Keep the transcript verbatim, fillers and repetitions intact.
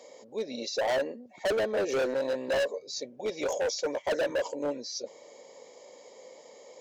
wid yesɛan ḥala ma ǧehlen-nneɣ seg wid ixuṣṣen ḥala ma xnunesen.